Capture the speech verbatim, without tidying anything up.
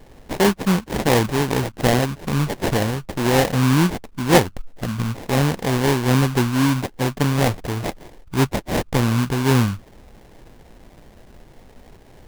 thirteenth soldier was dragged from his chair to where a noosed rope had been thrown over one of the huge open rafters which spanned the room.